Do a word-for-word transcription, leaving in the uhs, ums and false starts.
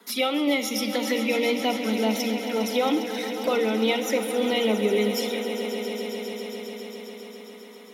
necesita ser violenta, pues la situación colonial se funda en la violencia.